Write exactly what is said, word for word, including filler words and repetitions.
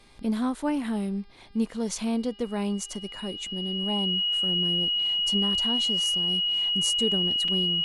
In Halfway Home, Nicholas handed the reins to the coachman and ran, for a moment, to Natasha's sleigh and stood on its wing.